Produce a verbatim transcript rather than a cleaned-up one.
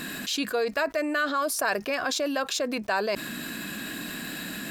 शिकयता तेन्ना हांव सारकें अशें लक्ष दितालें.